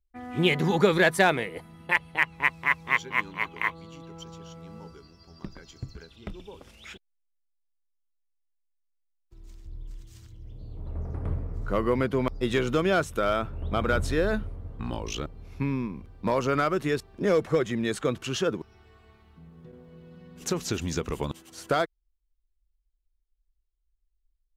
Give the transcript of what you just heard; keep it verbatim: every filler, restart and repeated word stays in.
Niedługo wracamy. Jeżeli on tego widzi, to przecież nie mogę mu pomagać wbrew jego woli. Kogo my tu ma... Idziesz do miasta? Mam rację? Może. Hmm, może nawet jest... Nie obchodzi mnie, skąd przyszedł. Co chcesz mi zaproponować? Tak.